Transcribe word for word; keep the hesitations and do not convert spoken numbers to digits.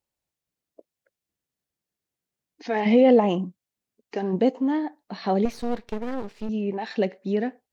فهي العين. كان بيتنا حواليه سور كده وفي نخلة كبيرة.